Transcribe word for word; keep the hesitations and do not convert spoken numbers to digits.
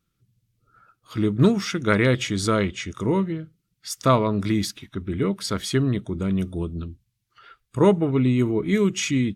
Хлебнувши горячей заячьей крови, стал английский кобелек совсем никуда не годным. Пробовали его и учить,